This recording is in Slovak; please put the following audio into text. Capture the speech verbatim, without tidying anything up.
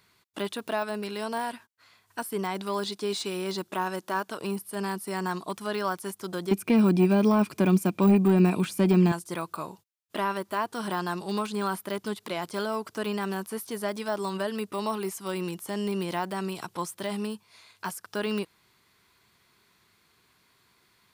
Prečo práve Milionár? Asi najdôležitejšie je, že práve táto inscenácia nám otvorila cestu do detského divadla, v ktorom sa pohybujeme už sedemnásť rokov. Práve táto hra nám umožnila stretnúť priateľov, ktorí nám na ceste za divadlom veľmi pomohli svojimi cennými radami a postrehmi a s ktorými